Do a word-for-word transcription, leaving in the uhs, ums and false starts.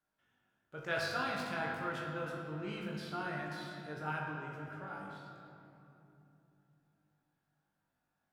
But that science tag person doesn't believe in science as I believe in Christ.